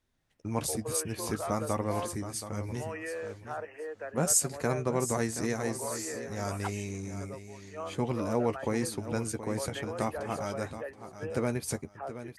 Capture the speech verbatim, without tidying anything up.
المرسيدس نفسي يبقى عندي عربية مرسيدس، فاهمني؟ بس الكلام ده برضو عايز ايه، عايز يعني شغل الاول كويس وبلانز كويس عشان تعرف تحقق ده. انت بقى نفسك